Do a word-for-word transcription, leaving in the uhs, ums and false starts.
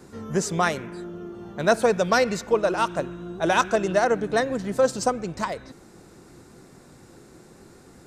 this mind. And that's why the mind is called al-aql. Al-aql in the Arabic language refers to something tight.